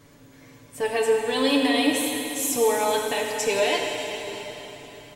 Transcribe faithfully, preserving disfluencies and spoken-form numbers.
So it has a really nice swirl effect to it.